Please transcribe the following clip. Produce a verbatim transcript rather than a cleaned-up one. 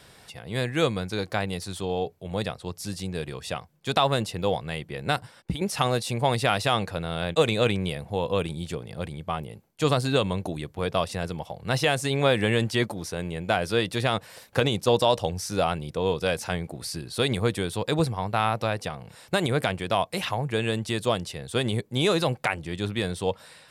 因为热门这个概念是说，我们会讲说资金的流向，就大部分钱都往那一边。那平常的情况下，像可能二零二零年或二零一九年、二零一八年，就算是热门股也不会到现在这么红。那现在是因为人人皆股神的年代，所以就像可能你周遭同事啊，你都有在参与股市，所以你会觉得说，哎，为什么好像大家都在讲？那你会感觉到，哎，好像人人皆赚钱，所以你你有一种感觉，就是变成说，